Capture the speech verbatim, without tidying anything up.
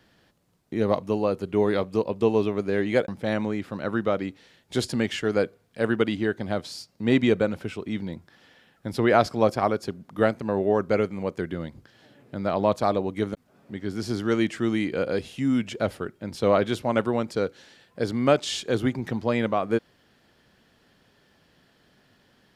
You have Abdullah at the door. Abdul Abdullah's over there. You got from family, from everybody, just to make sure that everybody here can have s maybe a beneficial evening. And so we ask Allah Ta'ala to grant them a reward better than what they're doing, and that Allah Ta'ala will give them, because this is really truly a, a huge effort. And so I just want everyone to, as much as we can complain about this,